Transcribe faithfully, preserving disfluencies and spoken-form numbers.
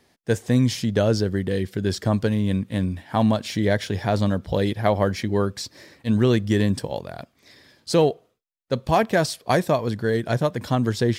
the things she does every day for this company and, and how much she actually has on her plate, how hard she works, and really get into all that. So the podcast I thought was great. I thought the conversation